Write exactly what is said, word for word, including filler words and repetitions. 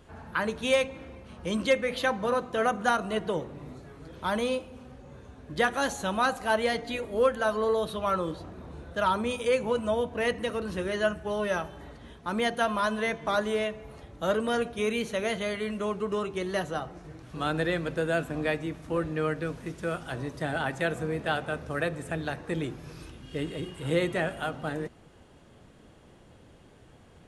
आणखी एक हेंचेपेक्षा बरो तडपदार नेतो आणि जाका समाजकार्याची ओढ लागलेलो असो माणूस, तर आम्ही एक हो नवो प्रयत्न करून सगळे जाण पळोवया. आम्ही आता मांद्रे, पालये, हरमल, केरी सगळ्या सायडीन डोर टू डोर केल्ले आसा. मांद्रे मतदारसंघाची पोटनिवडणुकीचो आचारसंहिता आता थोड्या दिसांनी लागतली हे त्या